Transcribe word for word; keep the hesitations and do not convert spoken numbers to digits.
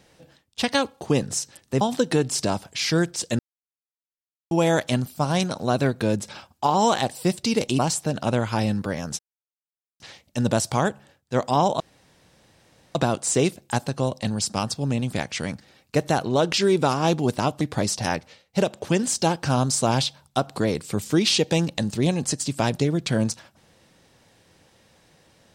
Check out Quince. They have all the good stuff, shirts and wear and fine leather goods, all at fifty to eighty less than other high-end brands. And the best part? They're all about safe, ethical, and responsible manufacturing. Get that luxury vibe without the price tag. Hit up quince.com slash upgrade for free shipping and three sixty-five day returns.